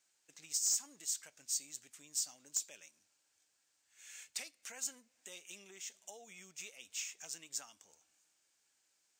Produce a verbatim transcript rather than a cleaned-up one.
at least some discrepancies between sound and spelling. Take present-day English O U G H as an example.